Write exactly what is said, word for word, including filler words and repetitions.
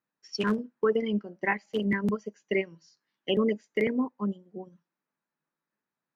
Opción pueden encontrarse en ambos extremos, en un extremo o ninguno.